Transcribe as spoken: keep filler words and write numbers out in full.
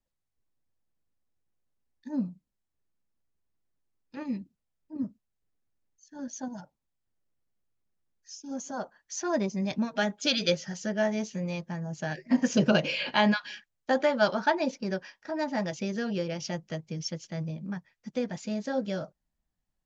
うん、うん、うん。そうそう。そうそう。そうですね。もうバッチリです。さすがですね、かなさん。すごい。あの、例えばわかんないですけど、かなさんが製造業いらっしゃったっておっしゃってたんで、まあ、例えば製造業